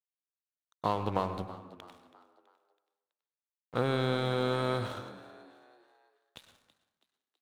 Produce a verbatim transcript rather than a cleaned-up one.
Aldım aldım. Ee,